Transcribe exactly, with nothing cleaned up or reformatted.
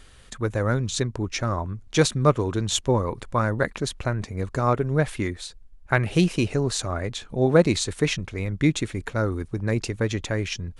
with their own simple charm, just muddled and spoilt by a reckless planting of garden refuse, and heathy hillsides, already sufficiently and beautifully clothed with native vegetation,